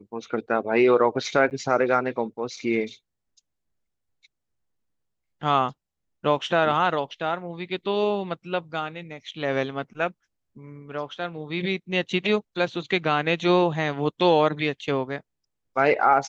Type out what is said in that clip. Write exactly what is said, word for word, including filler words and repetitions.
Compose करता है भाई, और ऑर्केस्ट्रा के सारे गाने कंपोज किए। हाँ रॉकस्टार, हाँ रॉकस्टार मूवी के तो मतलब गाने नेक्स्ट लेवल, मतलब रॉकस्टार मूवी भी इतनी अच्छी थी, प्लस उसके गाने जो हैं वो तो और भी अच्छे हो गए। भाई आज